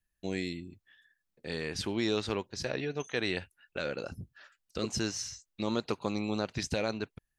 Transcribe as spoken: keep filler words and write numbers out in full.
muy eh, subidos o lo que sea, yo no quería, la verdad. Entonces, no me tocó ningún artista grande,